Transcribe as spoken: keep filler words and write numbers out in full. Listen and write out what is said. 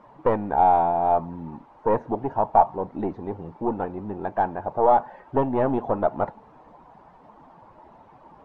เป็นอ่า Facebook ที่เขาปรับลดหลีกชนิดผมพูดหน่อยนิดนึงแล้วกันนะครับเพราะว่าเรื่องนี้มีคนแบบมา